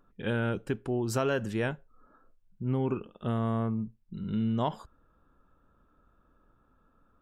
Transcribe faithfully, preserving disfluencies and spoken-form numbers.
e, typu zaledwie Nur e, Noch.